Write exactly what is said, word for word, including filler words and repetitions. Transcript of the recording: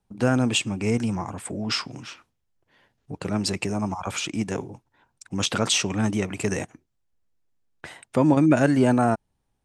ده انا مش مجالي، معرفوش ومش وكلام زي كده، انا معرفش ايه ده و... وما اشتغلتش الشغلانه دي قبل كده يعني. فالمهم قال لي انا